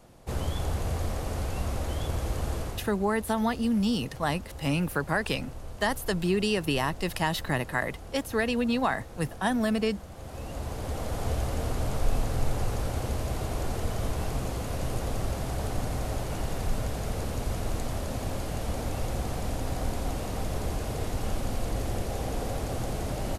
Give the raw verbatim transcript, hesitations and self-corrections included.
Rewards on what you need, like paying for parking. That's the beauty of the Active Cash credit card. It's ready when you are, with unlimited